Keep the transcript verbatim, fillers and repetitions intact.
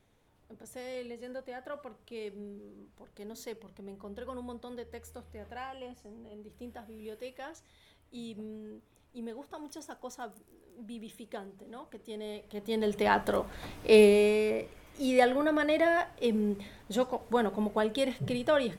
Empecé leyendo teatro porque, porque, no sé, porque me encontré con un montón de textos teatrales en, en distintas bibliotecas y, y me gusta mucho esa cosa vivificante, ¿no? que, tiene, que tiene el teatro. Eh, y de alguna manera, eh, yo, bueno, como cualquier escritor, y